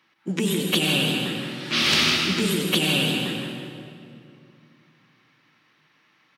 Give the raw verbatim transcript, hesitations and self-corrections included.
Big game. Big game.